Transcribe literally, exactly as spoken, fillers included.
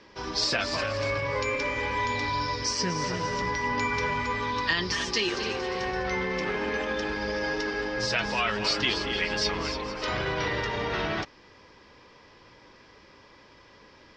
Sapphire, silver, and steel. Sapphire and steel will be the sign.